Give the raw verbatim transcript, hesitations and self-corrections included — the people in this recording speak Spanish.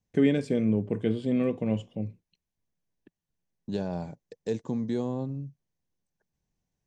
¿Qué viene siendo? Porque eso sí no lo conozco. Ya, el cumbión.